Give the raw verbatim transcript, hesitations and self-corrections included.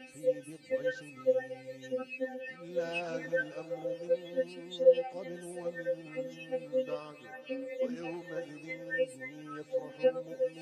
سيد قريش لله الأمر من قبل ومن بعد ويومئذ يفرح المؤمنون